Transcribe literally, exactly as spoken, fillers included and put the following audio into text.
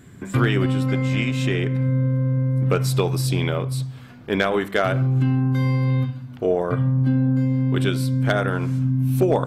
three, which is the G shape, but still the C notes. And now we've got or, which is pattern four.